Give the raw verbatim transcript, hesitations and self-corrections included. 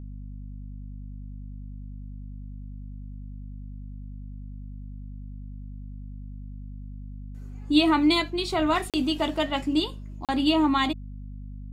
ये हमने अपनी शलवार सीधी कर कर रख ली और ये हमारी